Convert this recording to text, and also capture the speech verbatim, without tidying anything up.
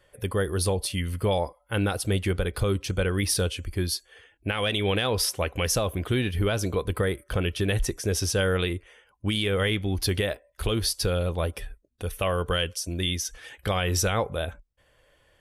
the great results you've got. And that's made you a better coach, a better researcher, because now anyone else, like myself included, who hasn't got the great kind of genetics necessarily, we are able to get close to like the thoroughbreds and these guys out there.